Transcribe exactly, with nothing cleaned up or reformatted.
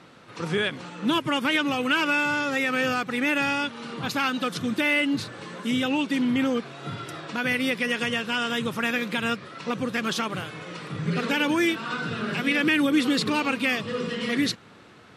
President. No, però fèiem l'onada, dèiem allò de primera, estàvem tots contents, i a l'últim minut va haver-hi aquella galletada d'aigua freda que encara la portem a sobre. I per tant, avui, evidentment, ho he vist més clar perquè he vist